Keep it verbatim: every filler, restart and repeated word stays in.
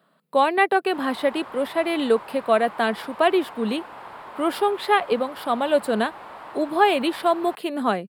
কর্ণাটকে ভাষাটি প্রসারের লক্ষ্যে করা তাঁর সুপারিশগুলি প্রশংসা এবং সমালোচনা উভয়েরই সম্মুখীন হয়।